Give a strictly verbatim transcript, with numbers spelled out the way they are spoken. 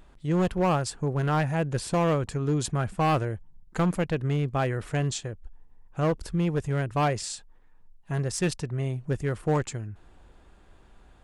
You it was who, when I had the sorrow to lose my father, comforted me by your friendship, helped me with your advice, and assisted me with your fortune.